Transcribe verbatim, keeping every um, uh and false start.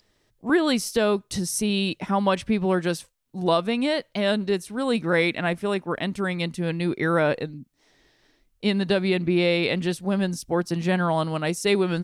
really stoked to see how much people are just loving it, and it's really great. And I feel like we're entering into a new era in in the W N B A and just women's sports in general. And when I say women's